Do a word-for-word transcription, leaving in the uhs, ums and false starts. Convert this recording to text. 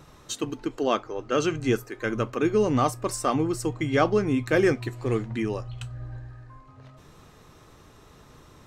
чтобы ты плакала, даже в детстве, когда прыгала наспор с самой высокой яблони и коленки в кровь била.